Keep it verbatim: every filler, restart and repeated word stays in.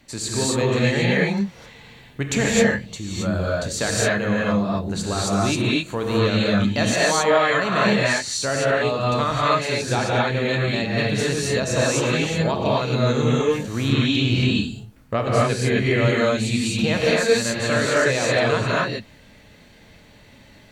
to School of Engineering. Return to uh, to Sacramento uh, this last week for the, uh, the Esquire IMAX starring Tom Hanks' documentary Magnificent Desolation, Walking on the Moon three D. Robinson appeared here on U C campus, and I'm sorry to say I was not